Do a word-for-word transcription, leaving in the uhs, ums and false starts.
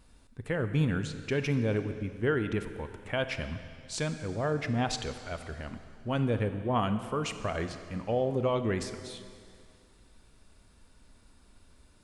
The carabiners, judging that it would be very difficult to catch him, sent a large mastiff after him, one that had won first prize in all the dog races.